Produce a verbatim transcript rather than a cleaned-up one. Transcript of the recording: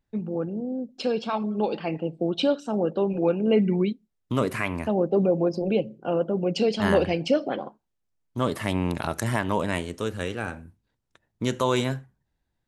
Tôi muốn chơi trong nội thành thành phố trước, xong rồi tôi muốn lên núi, Nội thành à? xong rồi tôi mới muốn xuống biển. Ờ, tôi muốn chơi trong nội À, thành trước bạn ạ. nội thành ở cái Hà Nội này thì tôi thấy là như tôi nhá,